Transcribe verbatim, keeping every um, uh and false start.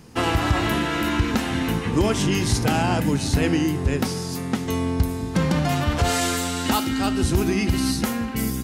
Nošīs tēvuši semītes, kad, kad zudīs